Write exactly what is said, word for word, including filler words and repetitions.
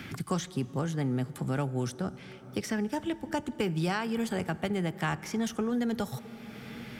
Δικός κήπος, δεν είμαι, έχω φοβερό γούστο. Και ξαφνικά βλέπω κάτι παιδιά γύρω στα δεκαπέντε δεκαέξι να ασχολούνται με το